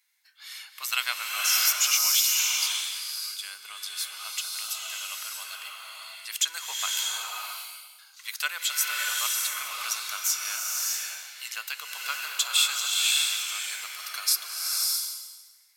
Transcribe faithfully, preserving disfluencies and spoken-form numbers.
Pozdrawiamy Was z przyszłości, drodzy ludzie, drodzy słuchacze, drodzy deweloper wannabe. Dziewczyny, chłopaki. Wiktoria przedstawiła bardzo ciekawą prezentację i dlatego po pewnym czasie zaprosiłem Wiktorię do podcastu.